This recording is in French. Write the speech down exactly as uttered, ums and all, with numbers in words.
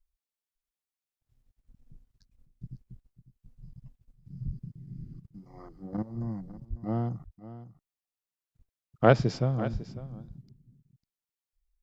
Ouais, c'est ça, ouais.